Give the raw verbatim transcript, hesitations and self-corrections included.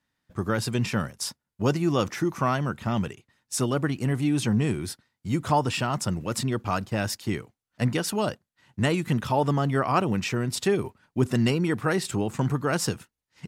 Progressive Insurance. Whether you love true crime or comedy, celebrity interviews or news, you call the shots on what's in your podcast queue. And guess what? Now you can call them on your auto insurance too with the Name Your Price tool from Progressive.